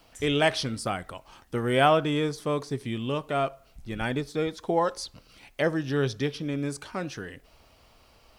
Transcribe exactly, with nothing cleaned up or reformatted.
election cycle. The reality is, folks, if you look up United States courts, every jurisdiction in this country